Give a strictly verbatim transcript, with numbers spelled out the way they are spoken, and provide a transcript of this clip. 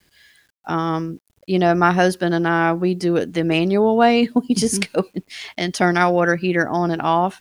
Um, you know, my husband and I, we do it the manual way. We just Mhm. go and turn our water heater on and off.